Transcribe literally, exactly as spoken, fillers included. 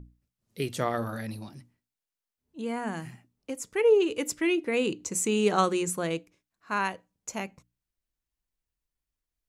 H R or anyone. Yeah, it's pretty it's pretty great to see all these like hot tech